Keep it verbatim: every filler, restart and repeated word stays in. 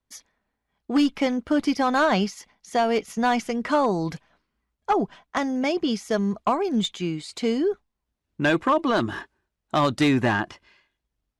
We can put it on ice so it's nice and cold. Oh, and maybe some orange juice too? No problem. I'll do that.